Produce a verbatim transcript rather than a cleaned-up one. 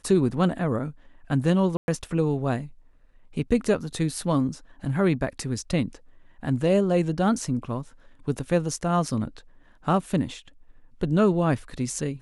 two with one arrow, and then all the rest flew away. He picked up the two swans and hurried back to his tent, and there lay the dancing cloth with the feather stars on it, half finished, but no wife could he see.